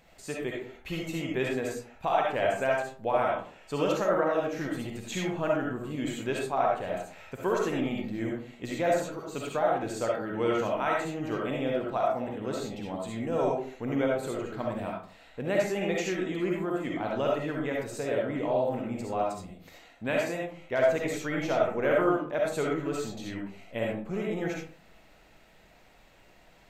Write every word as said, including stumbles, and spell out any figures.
specific P T business podcast. That's wild. So let's try to rally the troops and get to two hundred reviews for this podcast. The first thing you need to do is you got to subscribe to this sucker, whether it's on iTunes or any other platform that you're listening to on, so you know when new episodes are coming out. The next thing, make sure that you leave a review. I'd love to hear what you have to say. I read all of them. It means a lot to me. Next thing, guys, take a screenshot of whatever episode you listen to and put it in your